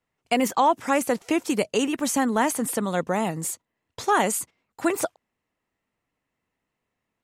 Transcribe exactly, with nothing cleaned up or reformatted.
And is all priced at fifty to eighty percent less than similar brands. Plus, Quince